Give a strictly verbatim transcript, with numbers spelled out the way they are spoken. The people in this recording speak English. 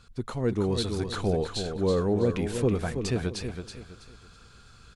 The corridors of the court were already full of activity.